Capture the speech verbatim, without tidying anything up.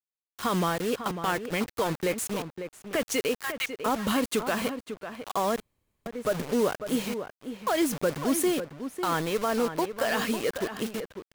ہمارے apartment complex میں کچرے کا ڈبہ بھر چکا ہے اور بدبو آتی ہے، اور اس بدبو سے آنے والوں کو کراہیت ہوتی ہے۔